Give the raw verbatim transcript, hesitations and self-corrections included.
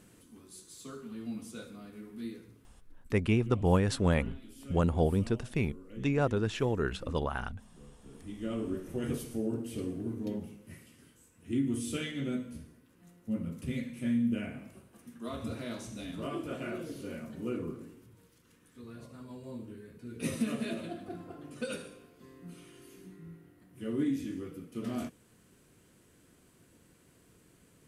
was certainly on us that night. It'll be it. They gave the boy a swing, one holding to the feet, the other the shoulders of the lad. He got a request for it, so we're going to, he was singing it when the tent came down. Brought the house down. Brought the house down, literally. It's the last time I wanted to do that, too. Go easy with it tonight.